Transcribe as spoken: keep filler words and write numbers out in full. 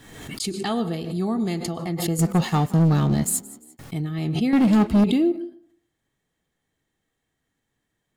to elevate your mental and physical health and wellness. And I am here to help you do